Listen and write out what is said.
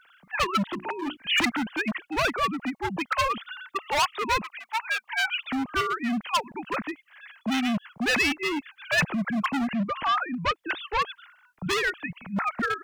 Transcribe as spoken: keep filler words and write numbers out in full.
I would suppose she could think like other people because the thoughts of other people had passed through her in tolerable plenty, leaving many a phantom conclusion behind, but this was their thinking, not hers.